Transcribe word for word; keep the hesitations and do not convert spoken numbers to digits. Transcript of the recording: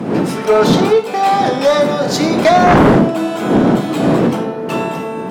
過ごしてあの時間